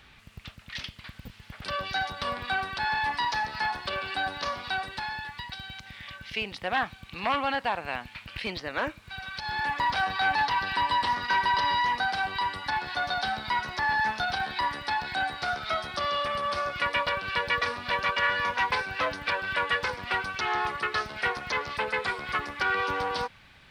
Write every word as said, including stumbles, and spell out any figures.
Fins demà. Molt bona tarda. Fins demà.